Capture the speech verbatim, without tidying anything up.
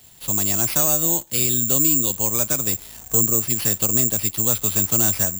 Son mañana sábado. El domingo por la tarde pueden producirse tormentas y chubascos en zonas